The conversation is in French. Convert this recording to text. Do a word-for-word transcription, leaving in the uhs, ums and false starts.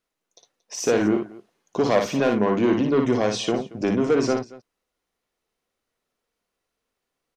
C'est le qu'aura finalement lieu l'inauguration des nouvelles installations.